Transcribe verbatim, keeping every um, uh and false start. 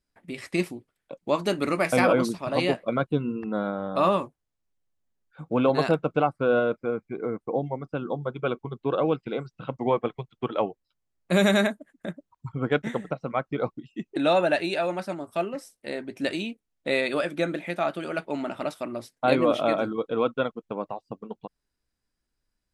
بيختفوا، وافضل بالربع ساعه ايوه ايوه، ببص بيستخبوا حواليا. في اماكن آه، اه. ولو مثلا انا انت بتلعب في في في, في امه مثلا، الامه دي بلكونه الدور الاول، تلاقيه مستخبي جوه بلكونه الدور الاول. بجد كانت بتحصل معايا كتير قوي. اللي هو بلاقيه اول مثلا ما نخلص آه، بتلاقيه آه، واقف جنب الحيطه على طول، يقول لك ام انا خلاص خلصت يا ابني، ايوه، مش آه، كده. الو- الواد ده انا كنت بتعصب منه بصراحه.